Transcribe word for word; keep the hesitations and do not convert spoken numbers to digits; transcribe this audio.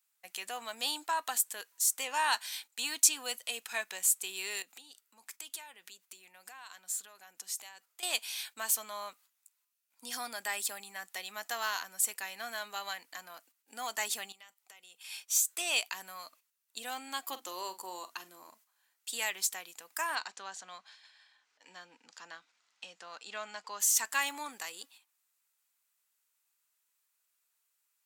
だけど、まあ、メインパーパスとしては Beauty with a Purpose っていう美、目的ある美っていうのがあのスローガンとしてあって、まあ、その日本の代表になったり、またはあの世界のナンバーワンあのの代表になったりして、あのいろんなことをこうあの ピーアール したりとか、あとはそのなんかな、えーと、いろんなこう社会問題